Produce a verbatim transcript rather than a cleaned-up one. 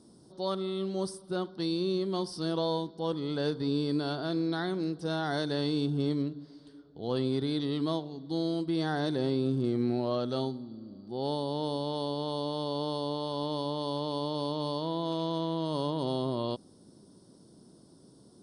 المستقيم صراط الذين أنعمت عليهم غير المغضوب عليهم ولا الضالين.